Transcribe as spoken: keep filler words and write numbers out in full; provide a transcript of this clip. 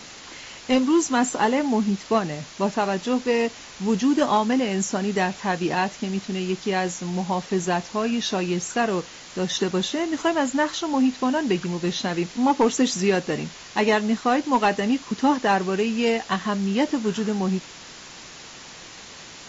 امروز مسئله محیطبانه. با توجه به وجود عامل انسانی در طبیعت که میتونه یکی از محافظت‌های شایسته رو داشته باشه، میخوایم از نقش محیطبانان بگیم و بشنویم. ما پرسش زیاد داریم. اگر میخواید مقدمه کوتاه درباره اهمیت وجود محیط